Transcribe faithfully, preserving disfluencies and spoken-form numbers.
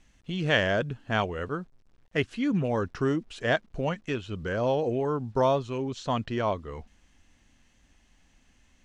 He had, however, a few more troops at Point Isabel or Brazo Santiago.